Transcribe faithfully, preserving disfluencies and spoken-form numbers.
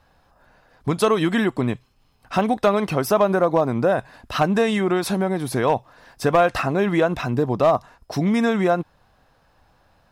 문자로 육일육구 님. 한국당은 결사 반대라고 하는데 반대 이유를 설명해 주세요. 제발 당을 위한 반대보다 국민을 위한